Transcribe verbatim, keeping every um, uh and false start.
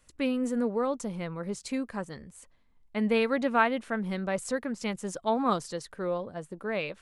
beings in the world to him were his two cousins, and they were divided from him by circumstances almost as cruel as the grave.